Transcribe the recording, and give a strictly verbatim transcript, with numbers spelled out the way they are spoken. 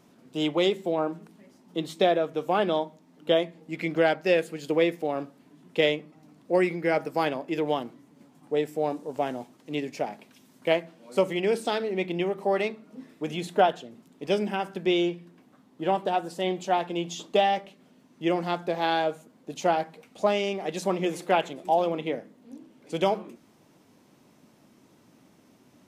the waveform instead of the vinyl, okay, you can grab this, which is the waveform, okay, or you can grab the vinyl, either one, waveform or vinyl in either track, okay? So for your new assignment, you make a new recording with you scratching. It doesn't have to be, you don't have to have the same track in each deck. You don't have to have the track playing. I just want to hear the scratching, all I want to hear. So don't